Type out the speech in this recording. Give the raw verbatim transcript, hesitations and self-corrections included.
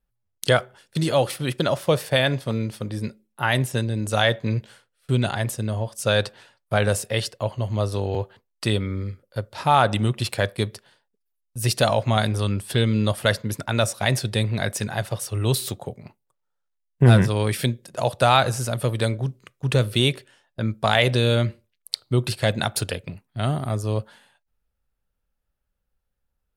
Ja, finde ich auch. Ich, ich bin auch voll Fan von, von diesen einzelnen Seiten für eine einzelne Hochzeit, weil das echt auch nochmal so dem äh, Paar die Möglichkeit gibt, sich da auch mal in so einen Film noch vielleicht ein bisschen anders reinzudenken, als den einfach so loszugucken. Mhm. Also ich finde, auch da ist es einfach wieder ein gut, guter Weg, ähm, beide Möglichkeiten abzudecken. Ja, also